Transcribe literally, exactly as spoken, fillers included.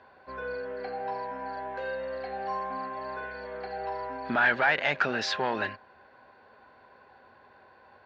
My right ankle is swollen.